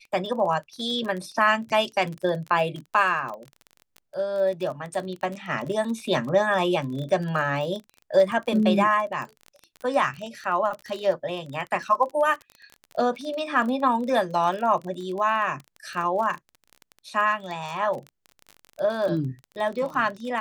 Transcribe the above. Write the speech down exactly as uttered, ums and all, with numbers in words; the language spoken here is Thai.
แต่นี่ก็บอกว่าพี่มันสร้างใกล้กันเกินไปหรือเปล่าเออเดี๋ยวมันจะมีปัญหาเรื่องเสียงเรื่องอะไรอย่างนี้กันไหมเออถ้าเป็นไปได้แบบก็อยากให้เขาแบบขยับอะไรอย่างเงี้ยแต่เขาก็พูดว่าเออพี่ไม่ทำให้น้องเดือดร้อนหรอกพอดีว่าเขาอะสร้างแล้วเออแล้วด้วยความที่